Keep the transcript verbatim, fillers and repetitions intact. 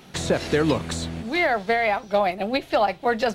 Accept their looks. We are very outgoing, and we feel like we're just